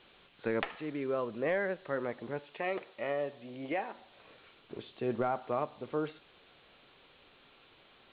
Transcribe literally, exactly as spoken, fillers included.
So I got the J B Weld in there as part of my compressor tank, and yeah, this did wrap up the first